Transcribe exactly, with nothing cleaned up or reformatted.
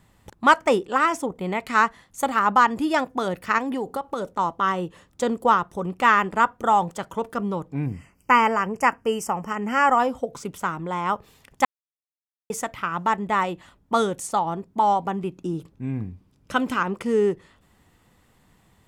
มติล่าสุดเนี่ยนะคะสถาบันที่ยังเปิดค้างอยู่ก็เปิดต่อไปจนกว่าผลการรับรองจะครบกำหนดแต่หลังจากปีสองพันห้าร้อยหกสิบสามแล้วจะมีสถาบันใดเปิดสอนป.บัณฑิตอีกคำถามคือ